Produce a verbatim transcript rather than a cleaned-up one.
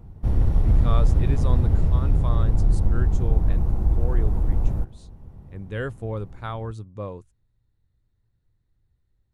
because it is on the confines of spiritual and corporeal creatures, and therefore the powers of both